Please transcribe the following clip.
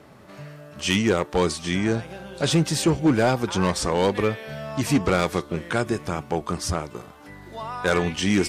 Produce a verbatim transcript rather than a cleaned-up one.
Dia após dia, a gente se orgulhava de nossa obra e vibrava com cada etapa alcançada. Eram dias